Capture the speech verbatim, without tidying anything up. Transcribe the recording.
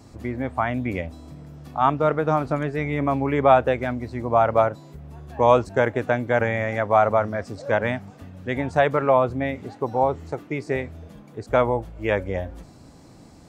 Rupees में fine भी है। आमतौर पे तो हम समझते हैं कि ये मामूली बात है कि हम किसी को बार बार कॉल्स करके तंग कर रहे हैं या बार बार मैसेज कर रहे हैं, लेकिन साइबर लॉज़ में इसको बहुत सख्ती से इसका वो किया गया है।